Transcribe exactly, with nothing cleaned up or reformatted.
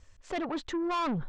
said it was too long.